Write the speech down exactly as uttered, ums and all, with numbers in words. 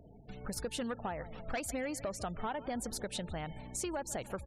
Prescription required. Price varies based on product and subscription plan. See website for